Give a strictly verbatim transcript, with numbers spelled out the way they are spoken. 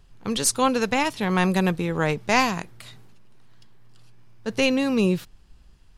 I'm just going to the bathroom. I'm going to be right back. But they knew me